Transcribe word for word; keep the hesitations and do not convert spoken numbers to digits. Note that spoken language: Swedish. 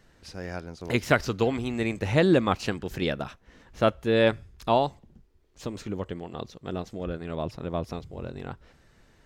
så ihjäl en så. Exakt, så de hinner inte heller matchen på fredag. Så att, eh, ja, som skulle varit imorgon alltså, mellan smålänningarna och Valsarna, Valsarna smålänningarna.